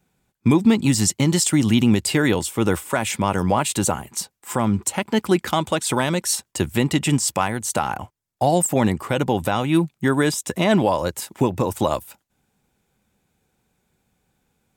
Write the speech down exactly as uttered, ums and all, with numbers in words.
Movement uses industry-leading materials for their fresh modern watch designs, from technically complex ceramics to vintage-inspired style, all for an incredible value your wrist and wallet will both love.